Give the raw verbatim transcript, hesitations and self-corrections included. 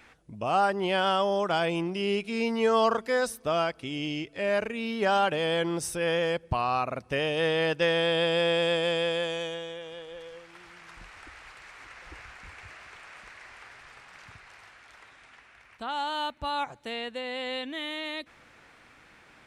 Baina oraindik inork ez daki herriaren ze parte den. Ta parte denek